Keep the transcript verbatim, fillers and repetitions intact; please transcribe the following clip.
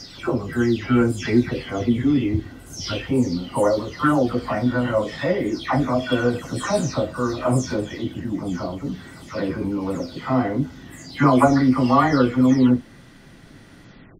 So a very good basic W duty machine. So I was thrilled to find out, hey, I got the, the predecessor of this A T D one thousand, but I didn't know it at the time. You know, one reason why is, you know,